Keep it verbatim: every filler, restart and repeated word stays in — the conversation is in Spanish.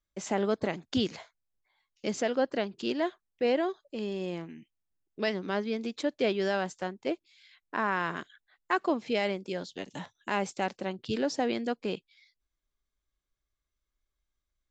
es algo tranquila. Es algo tranquila, pero, eh, bueno, más bien dicho, te ayuda bastante a, a confiar en Dios, ¿verdad? A estar tranquilo sabiendo que